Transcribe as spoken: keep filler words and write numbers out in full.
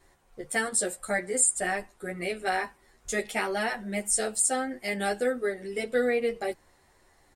The towns of Karditsa, Gruneva, Trikala, Metsovson and others were liberated by Turkey.